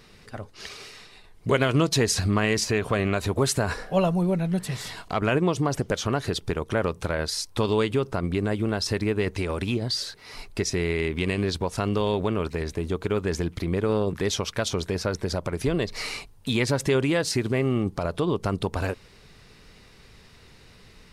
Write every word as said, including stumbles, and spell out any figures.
Claro. Buenas noches, maese Juan Ignacio Cuesta. Hola, muy buenas noches. Hablaremos más de personajes, pero claro, tras todo ello también hay una serie de teorías que se vienen esbozando, bueno, desde yo creo desde el primero de esos casos, de esas desapariciones. Y esas teorías sirven para todo, tanto para